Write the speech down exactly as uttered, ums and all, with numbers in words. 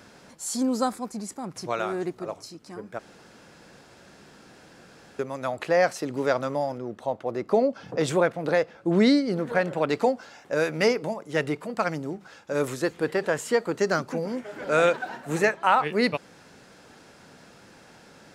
S'ils ne nous infantilisent pas un petit voilà. peu les politiques. Alors, hein. Demander en clair si le gouvernement nous prend pour des cons. Et je vous répondrai, oui, ils nous prennent pour des cons. Euh, mais bon, il y a des cons parmi nous. Euh, vous êtes peut-être assis à côté d'un con. Euh, vous êtes... Ah, oui.